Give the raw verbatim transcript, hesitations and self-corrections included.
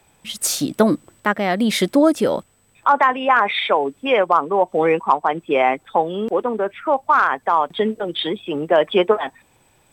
是启动，大概要历时多久？澳大利亚首届网络红人狂欢节从活动的策划到真正执行的阶段，